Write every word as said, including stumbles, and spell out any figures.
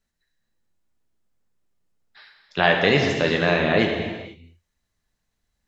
La de tenis está llena de aire.